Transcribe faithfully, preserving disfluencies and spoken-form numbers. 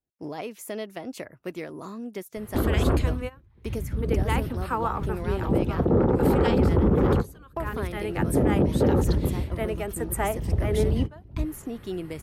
Life's an adventure with your long distance. Vielleicht können wir mit der gleichen Power auch noch mehr aufbauen. Aber vielleicht gibt es noch gar nicht deine ganze Leidenschaft, deine ganze Zeit, deine Liebe.